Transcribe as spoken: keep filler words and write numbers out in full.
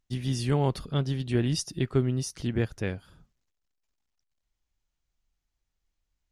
Division entre individualistes et communistes libertaires.